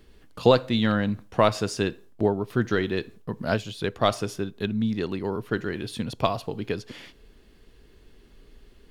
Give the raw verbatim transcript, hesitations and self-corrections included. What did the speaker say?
collect the urine, process it, or refrigerate it, or I should say process it immediately or refrigerate it as soon as possible, because